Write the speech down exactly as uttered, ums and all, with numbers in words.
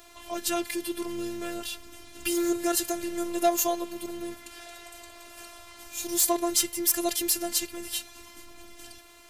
Acayip kötü durumdayım beyler. Bilmiyorum, gerçekten bilmiyorum neden şu anda bu durumdayım. Şu Ruslardan çektiğimiz kadar kimseden çekmedik.